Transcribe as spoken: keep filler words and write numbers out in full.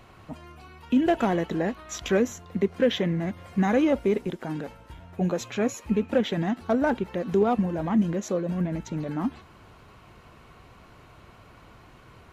இந்த காலத்துல ஸ்ட்ரெஸ், டிப்ரெஷன்னு நிறைய பேர் இருக்காங்க. உங்க ஸ்ட்ரெஸ், டிப்ரெஷனை அல்லாஹ் கிட்ட துவா மூலமா நீங்க சொல்லணும்னு நினைச்சீங்கன்னா